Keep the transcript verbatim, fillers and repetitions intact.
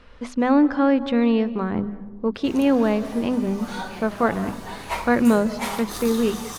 This melancholy journey of mine will keep me away from England for a fortnight, or at most for three weeks.